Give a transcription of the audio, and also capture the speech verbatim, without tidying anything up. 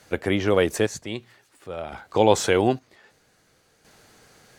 krížovej cesty v Koloseu.